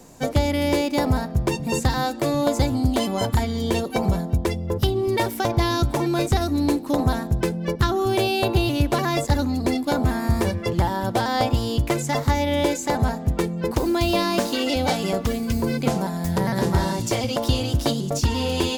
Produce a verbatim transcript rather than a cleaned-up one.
gardama sako zan yi wa al'umma in na faɗa kuma zan kuma aure ne ba tsangwama labari kasa har sama kuma ya kewaye gunduma matar kirki ce